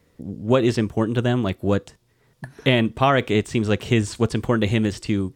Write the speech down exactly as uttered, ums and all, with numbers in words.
what is important to them, like what, and Pádraig, it seems like his, what's important to him is to